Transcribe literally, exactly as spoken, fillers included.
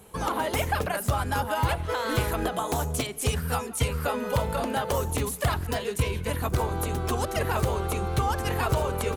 Лихом братва нога, лихом на болоте, тихом, тихом, волком наводил страх на людей, верховодил, тут верховодил, тот верховодил.